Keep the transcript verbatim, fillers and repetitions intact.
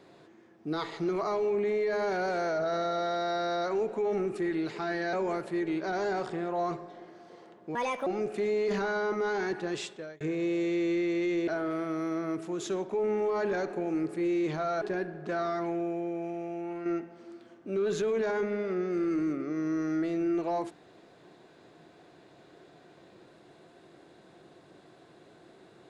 نحن أولياؤكم في الحياة وفي الآخرة ولكم فيها ما تشتهي أنفسكم ولكم فيها تدعون نزلا من غفور.